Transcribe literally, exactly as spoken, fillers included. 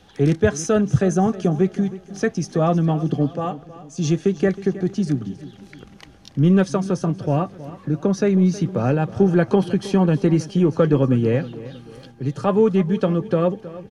Et les personnes présentes qui ont vécu cette histoire ne m'en voudront pas si j'ai fait quelques petits oublis. mille neuf cent soixante-trois, le conseil municipal approuve la construction d'un téléski au col de Romeyer. Les travaux débutent en octobre